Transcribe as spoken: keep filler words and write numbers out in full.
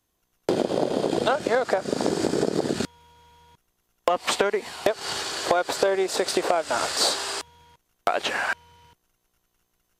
No, you're okay. Flaps thirty? Yep. Flaps thirty, sixty-five knots. Roger.